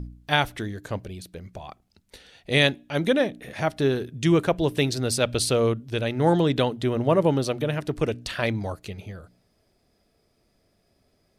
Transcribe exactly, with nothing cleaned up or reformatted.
after your company has been bought. And I'm going to have to do a couple of things in this episode that I normally don't do. And one of them is I'm going to have to put a time mark in here.